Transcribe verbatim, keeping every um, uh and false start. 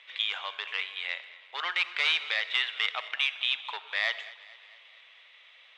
की यहाँ मिल रही है। उन्होंने कई मैचेस में अपनी टीम को मैच